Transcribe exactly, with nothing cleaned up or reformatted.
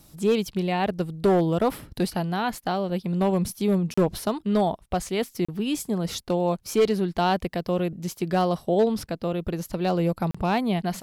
девять миллиардов долларов, то есть она стала таким новым Стивом Джобсом, но впоследствии выяснилось, что все результаты, которые достигала Холмс, которые предоставляла ее компания, на